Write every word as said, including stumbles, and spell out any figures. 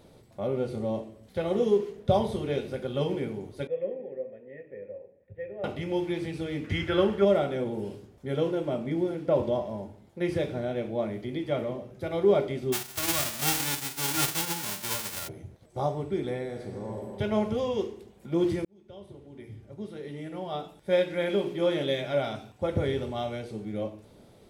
ဘာလို့လဲဆိုတော့ကျွန်တော်တို့တောင်းဆိုတဲ့စကားလုံးတွေကိုစကားလုံးကိုတော့မငြင်းပယ်တော့တကယ်တော့ဒီမိုကရေစီဆိုရင်ဒီတလုံးပြောတာနဲ့ဟိုမျိုးလုံးထဲမှာမိဝင်းတောက်သွားအောင်နှိမ့်ဆက်ခံရတဲ့ဘဝတွေဒီနေ့ကျတော့ကျွန်တော်တို့ကဒီဆိုတို့ကမိုကရေစီဆိုပြီးသုံးလုံးအောင်ပြောနေတာပဲဘာကိုတွေ့လဲဆိုတော့ကျွန်တော်တို့လိုချင်မှုတောင်းဆိုမှုတွေအခုဆိုအရင်တော့က Federal လို့ပြောရင်လည်းအဲ့ဒါခွဲထွက်ရေးသမားပဲဆိုပြီးတော့